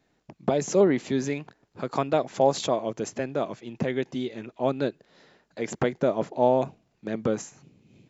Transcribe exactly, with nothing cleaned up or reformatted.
By so refusing, her conduct falls short of the standard of integrity and honour expected of all members